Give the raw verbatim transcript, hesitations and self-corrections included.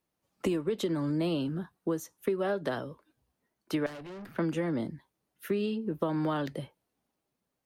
The original name was Freewaldau, deriving from German "Free vom Walde".